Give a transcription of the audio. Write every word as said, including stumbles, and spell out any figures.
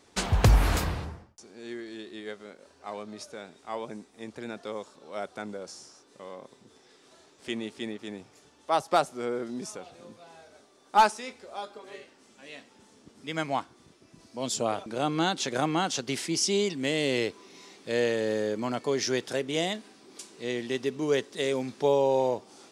You, you have our Mister, our entrenador attendance. Oh, fini, fini, fini. Passe, passe, Mister. Ah, si, ah, correct. Dis-moi. Bonsoir. Grand match, grand match, difficile, mais euh, Monaco jouait très bien. Et le début était un peu